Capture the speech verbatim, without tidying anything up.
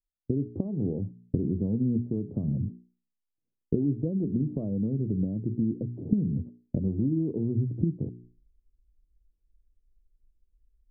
It is probable that it was only a short time. It was then that Nephi anointed a man to be a king and a ruler over his people.